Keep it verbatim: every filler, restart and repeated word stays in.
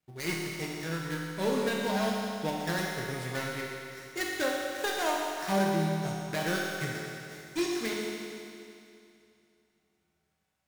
Ways to take care of your own mental health while caring for those around you. It's the How to Be a Better Human. Each week,